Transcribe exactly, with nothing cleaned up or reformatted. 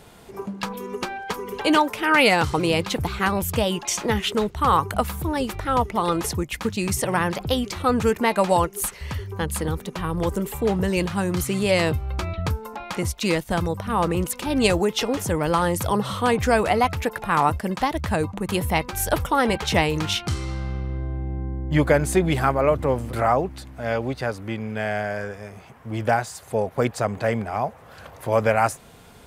In Olkaria, on the edge of the Hell's Gate National Park, are five power plants which produce around eight hundred megawatts. That's enough to power more than four million homes a year. This geothermal power means Kenya, which also relies on hydroelectric power, can better cope with the effects of climate change. You can see we have a lot of drought, uh, which has been uh, with us for quite some time now, for the last